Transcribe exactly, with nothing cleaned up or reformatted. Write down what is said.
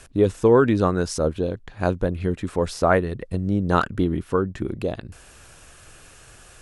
The authorities on this subject have been heretofore cited and need not be referred to again.